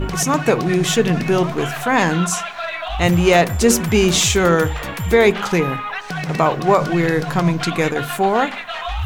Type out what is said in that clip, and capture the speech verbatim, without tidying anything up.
It's not that we shouldn't build with friends, and yet just be sure, very clear about what we're coming together for